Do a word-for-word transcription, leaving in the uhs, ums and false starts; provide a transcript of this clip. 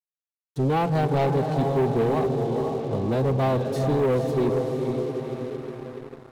Do not have other people go up, but let about two or three